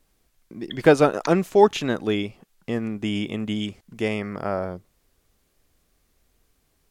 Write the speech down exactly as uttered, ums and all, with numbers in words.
because uh, unfortunately in the indie game uh,